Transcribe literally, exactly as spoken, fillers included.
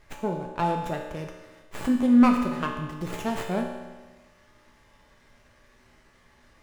Poor, I objected. Something must have happened to distress her.